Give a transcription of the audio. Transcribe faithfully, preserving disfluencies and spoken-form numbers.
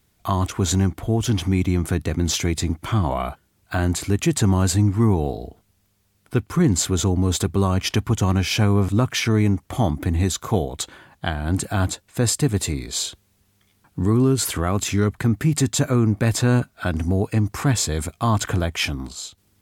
art was an important medium for demonstrating power and legitimizing rule. The prince was almost obliged to put on a show of luxury and pomp in his court and at festivities. Rulers throughout Europe competed to own better and more impressive art collections.